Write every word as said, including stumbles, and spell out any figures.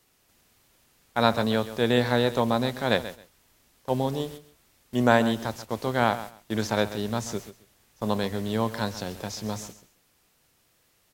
あなたによって礼拝へと招かれ、共に御前に立つことが許されています。その恵みを感謝いたします。